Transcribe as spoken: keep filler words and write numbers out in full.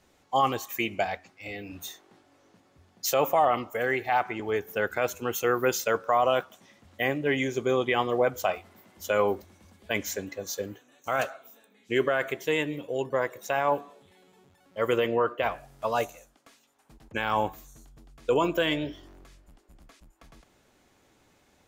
honest feedback. And so far, I'm very happy with their customer service, their product, and their usability on their website. So thanks, Syncasynth. All right, new brackets in, old brackets out. Everything worked out. I like it. Now, the one thing